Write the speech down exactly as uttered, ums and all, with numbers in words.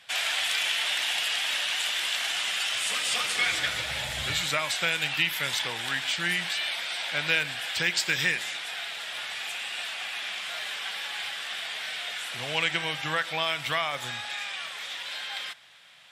This is outstanding defense, though. Retrieves and then takes the hit. You don't want to give him a direct line drive and